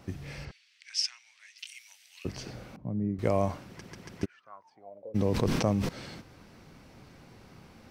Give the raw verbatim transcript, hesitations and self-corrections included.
Ez számomra egy ima volt, amíg a stáción gondolkodtam.